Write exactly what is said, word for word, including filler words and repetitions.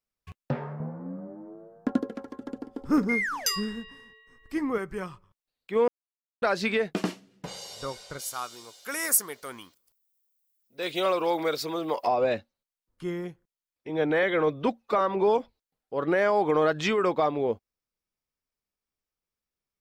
king होया पिया क्यों राशि के डॉक्टर साहब नो क्लेश मिटोनी देखियो वाला रोग मेरे समझ में आवे के इंगे नए गणो दुख काम गो और नए ओ गणो राजी वडो काम गो